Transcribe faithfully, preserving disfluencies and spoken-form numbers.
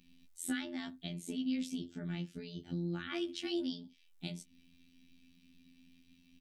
Sign up and save your seat for my free live training and